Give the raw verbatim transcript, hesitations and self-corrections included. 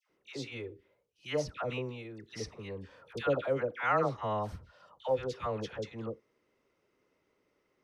is you. Yes, I mean you listening in. We've done over an hour and a half of your time, which I do not